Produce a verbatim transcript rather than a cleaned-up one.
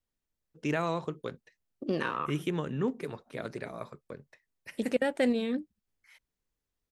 tirado abajo el puente. No. Y dijimos, nunca hemos quedado tirados abajo el puente. ¿Y qué edad tenían?